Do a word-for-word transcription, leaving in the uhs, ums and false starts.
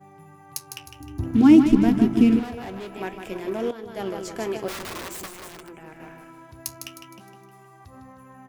Mwai Kibaki ker mar Kenya nolandi jaloch kane